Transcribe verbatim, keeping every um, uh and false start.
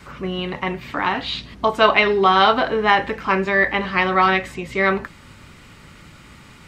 clean and fresh. Also, I love that the cleanser and hyaluronic C serum